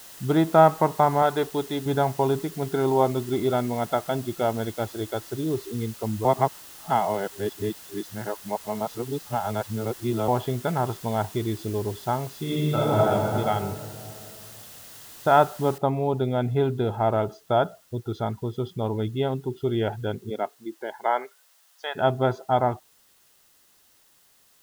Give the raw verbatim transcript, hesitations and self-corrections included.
Berita pertama, Deputi Bidang Politik Menteri Luar Negeri Iran mengatakan jika Amerika Serikat serius ingin kembali Washington harus mengakhiri seluruh sanksi terhadap Iran. Saat bertemu dengan Hilde Haraldstad, utusan khusus Norwegia untuk Suriah dan Irak di Tehran, Said Abbas Araqchi